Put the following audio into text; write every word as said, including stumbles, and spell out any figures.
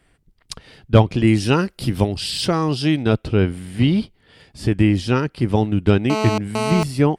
Donc, les gens qui vont changer notre vie, c'est des gens qui vont nous donner une vision